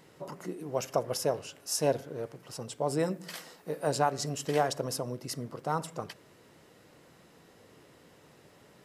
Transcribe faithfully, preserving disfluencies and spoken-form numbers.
Porque o Hospital de Barcelos serve a população desposente, as áreas industriais também são muitíssimo importantes, portanto,